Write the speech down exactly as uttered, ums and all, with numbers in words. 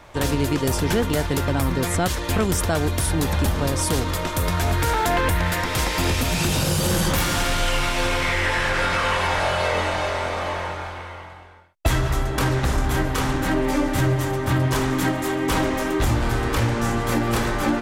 Зробили відеосюжет для телеканалу Белсат про виставу «Слуцький поясов».